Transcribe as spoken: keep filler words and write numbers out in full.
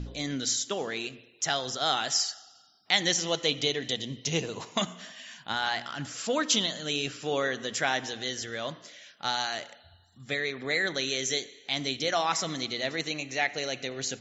in the story tells us, and this is what they did or didn't do. uh, unfortunately for the tribes of Israel, uh, very rarely is it, and they did awesome and they did everything exactly like they were supposed to.